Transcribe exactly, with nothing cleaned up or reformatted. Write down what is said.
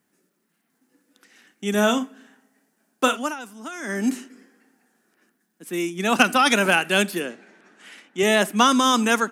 You know? But what I've learned, see, you know what I'm talking about, don't you? Yes, my mom never